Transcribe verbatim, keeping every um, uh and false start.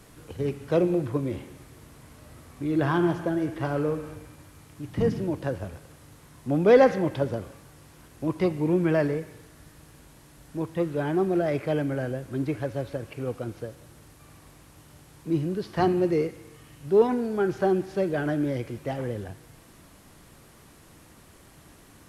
हे कर्मभूमी आहे. मी लहान असताना इथं आलो, इथेच मोठा झाला, मुंबईलाच मोठा झाला. मोठे गुरु मिळाले, मोठं गाणं मला ऐकायला मिळालं मंजी खासासारखी लोकांचं. मी हिंदुस्थानमध्ये दोन माणसांचं गाणं मी ऐकलं त्यावेळेला.